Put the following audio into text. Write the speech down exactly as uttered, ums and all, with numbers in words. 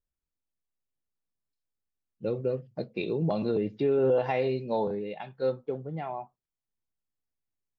Đúng đúng. Ờ, kiểu mọi người chưa hay ngồi ăn cơm chung với nhau không?